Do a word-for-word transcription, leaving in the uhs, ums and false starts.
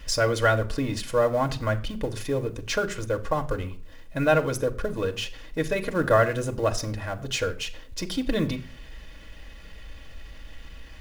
This I was rather pleased, for I wanted my people to feel that the church was their property, and that it was their privilege, if they could regard it as a blessing to have the church, to keep it in deep